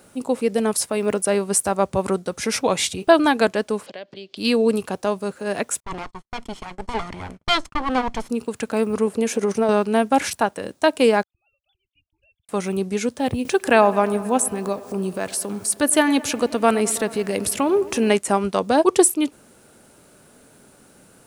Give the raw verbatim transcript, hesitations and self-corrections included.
jedyna w swoim rodzaju wystawa Powrót do przyszłości, pełna gadżetów, replik i unikatowych eksponatów, takich jak DeLorean. Dodatkowo na uczestników czekają również różnorodne warsztaty, takie jak tworzenie biżuterii czy kreowanie własnego uniwersum. W specjalnie przygotowanej strefie Games Room, czynnej całą dobę, uczestnicy